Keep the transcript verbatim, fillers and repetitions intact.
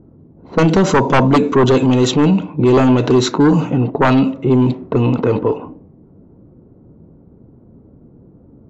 Center for Public Project Management, Geylang Methodist School, and Kwan Im Tng Temple.